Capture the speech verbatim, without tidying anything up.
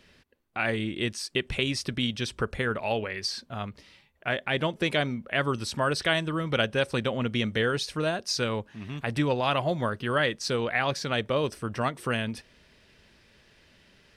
I it's it pays to be just prepared always. Um, I, I don't think I'm ever the smartest guy in the room, but I definitely don't want to be embarrassed for that. So mm-hmm. I do a lot of homework. You're right. So Alex and I both, for Drunk Friend,